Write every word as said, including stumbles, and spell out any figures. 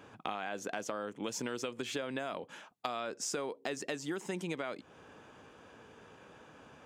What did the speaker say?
uh, as as our listeners of the show know. Uh, so as as you're thinking about